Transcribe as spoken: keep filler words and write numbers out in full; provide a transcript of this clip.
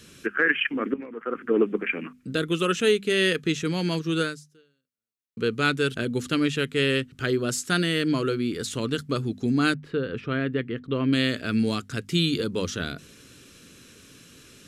به خیرش مردم به طرف دولت بکشانه. در گزارشایی که پیش ما موجود است به بدر گفته میشه که پیوستن مولوی صادق به حکومت شاید یک اقدام موقتی باشه.